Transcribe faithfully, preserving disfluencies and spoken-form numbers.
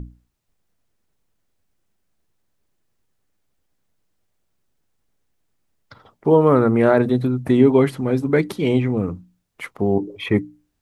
Pô, mano, a minha área dentro do T I eu gosto mais do back-end, mano. Tipo, mexer